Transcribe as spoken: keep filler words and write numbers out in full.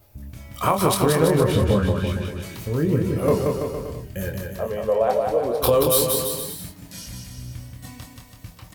How's this three and oh versus Orange? Three and oh. And, I mean, the last one was close.